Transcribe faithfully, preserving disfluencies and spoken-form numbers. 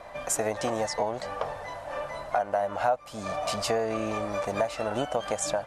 seventeen years old, and I'm happy to join the National Youth Orchestra